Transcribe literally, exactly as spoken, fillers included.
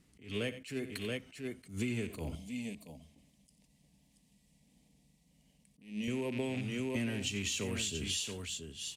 electric, electric vehicle, vehicle. Renewable, renewable energy sources, energy sources.